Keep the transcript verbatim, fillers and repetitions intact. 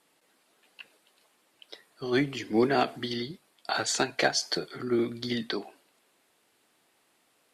Rue du Moulin Billy à Saint-Cast-le-Guildo